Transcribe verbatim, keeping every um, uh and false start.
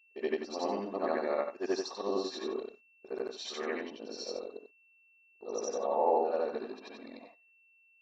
It's something I got this close to it, that the strangeness of it was at all evident to me.